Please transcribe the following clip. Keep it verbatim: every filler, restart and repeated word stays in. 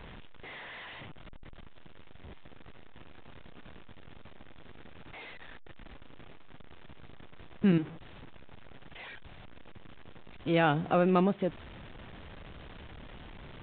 Hm. Ja, aber man muss jetzt